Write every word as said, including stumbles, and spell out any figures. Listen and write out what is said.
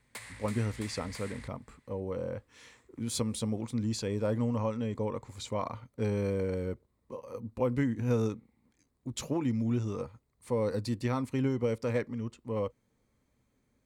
Brøndby havde flest chancer i den kamp, og øh, som, som Olsen lige sagde, der er ikke nogen af holdene i går, der kunne forsvare. Øh, Brøndby havde utrolige muligheder, for at de, de har en friløber efter halv minut, hvor